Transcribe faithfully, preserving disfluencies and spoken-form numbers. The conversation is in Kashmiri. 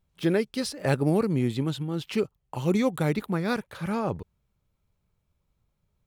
چنئی کس ایگمور میوزیمس منٛز چھ آڈیو گائیڈک معیار خراب۔